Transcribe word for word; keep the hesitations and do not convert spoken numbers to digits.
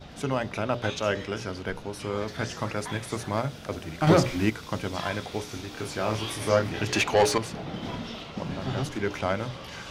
Ist ja nur ein kleiner Patch eigentlich, also der große Patch kommt erst nächstes Mal. Also die große Aha. League, kommt ja mal eine große League des Jahres sozusagen, die richtig groß ist. Und dann Aha. ganz viele kleine.